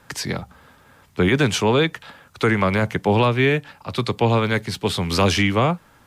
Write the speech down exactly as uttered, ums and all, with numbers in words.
akcia. To je jeden človek, ktorý má nejaké pohlavie a toto pohlavie nejakým spôsobom zažíva